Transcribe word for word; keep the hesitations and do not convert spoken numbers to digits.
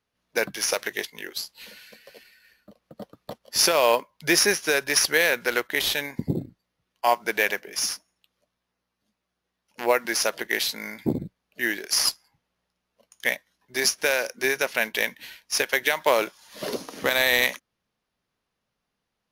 that this application use. So this is the this where the location of the database, what this application uses. Okay, this the this is the front end. So for example, when I